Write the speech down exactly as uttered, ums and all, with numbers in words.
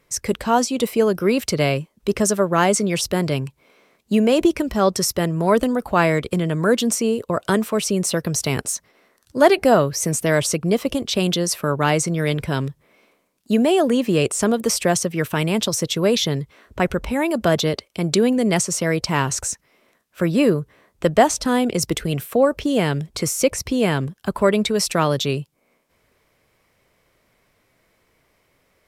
could cause you to feel aggrieved today because of a rise in your spending. You may be compelled to spend more than required in an emergency or unforeseen circumstance. Let it go, since there are significant changes for a rise in your income. You may alleviate some of the stress of your financial situation by preparing a budget and doing the necessary tasks. For you, the best time is between four p m to six p m according to astrology.